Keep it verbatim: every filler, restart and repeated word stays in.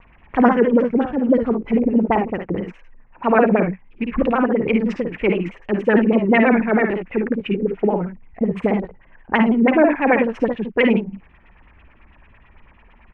However, he put on an innocent face, as though he had never heard of turpitude before, and said, "I have never heard of such a thing."